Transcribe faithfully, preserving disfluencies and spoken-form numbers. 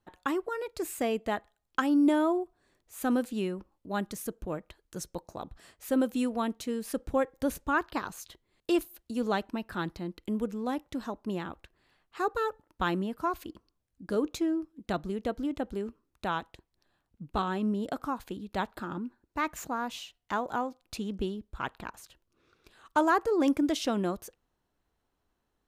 I wanted to say that I know some of you want to support this book club. Some of you want to support this podcast. If you like my content and would like to help me out, how about buy me a coffee? Go to www.buymeacoffee.com backslash LLTB podcast. I'll add the link in the show notes.